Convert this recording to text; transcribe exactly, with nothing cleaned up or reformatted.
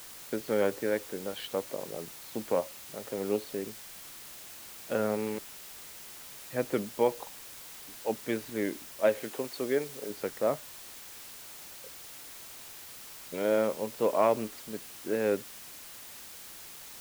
Bist du halt direkt in der Stadt da und dann super, dann können wir loslegen. Ähm, ich hätte Bock, obviously Eiffelturm zu gehen, ist ja klar. Äh, und so abends mit äh,